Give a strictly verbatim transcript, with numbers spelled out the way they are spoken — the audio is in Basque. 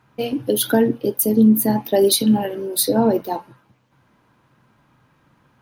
Euskal Etxegintza Tradizionalaren Museoa baitago.